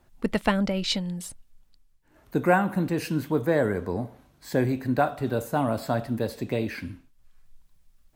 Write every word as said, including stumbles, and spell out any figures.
with the foundations. The ground conditions were variable, so he conducted a thorough site investigation.